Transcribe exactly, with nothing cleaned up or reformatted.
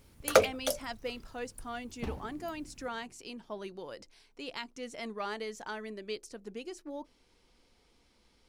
The Emmys have been postponed due to ongoing strikes in Hollywood. The actors and writers are in the midst of the biggest walk